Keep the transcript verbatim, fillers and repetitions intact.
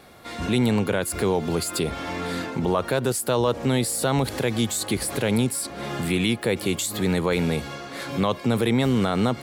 Ленинградской области. Блокада стала одной из самых трагических страниц Великой Отечественной войны. Но одновременно она